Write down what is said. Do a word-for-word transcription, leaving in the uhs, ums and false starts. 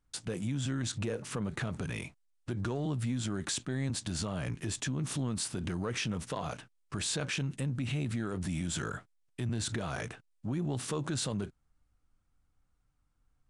that users get from a company. The goal of user experience design is to influence the direction of thought, perception, and behavior of the user. In this guide, we will focus on the